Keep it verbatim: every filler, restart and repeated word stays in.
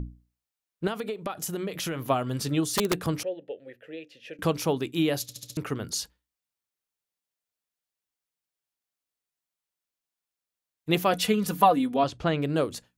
Navigate back to the mixer environment and you'll see the controller button we've created should control the E S C increments. And if I change the value whilst playing a note,